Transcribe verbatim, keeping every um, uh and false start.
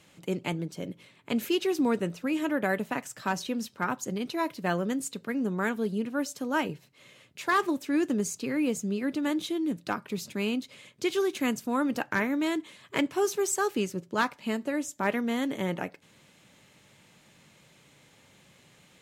in Edmonton and features more than three hundred artifacts, costumes, props, and interactive elements to bring the Marvel Universe to life. Travel through the mysterious mirror dimension of Doctor Strange, digitally transform into Iron Man, and pose for selfies with Black Panther, Spider-Man, and... I-